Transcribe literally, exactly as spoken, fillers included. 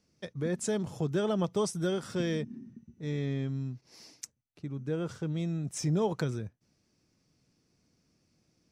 בעצם חודר למטוס דרך, אה, אה, כאילו דרך מין צינור כזה.